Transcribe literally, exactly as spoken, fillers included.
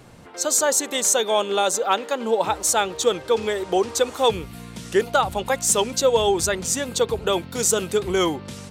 Sunshine City Sài Gòn là dự án căn hộ hạng sang chuẩn công nghệ bốn chấm không, kiến tạo phong cách sống châu Âu dành riêng cho cộng đồng cư dân thượng lưu.